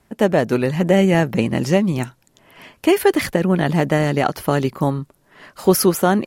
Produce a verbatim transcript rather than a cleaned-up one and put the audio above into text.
تبادل الهدايا بين الجميع. كيف تختارون الهدايا لأطفالكم؟ خصوصاً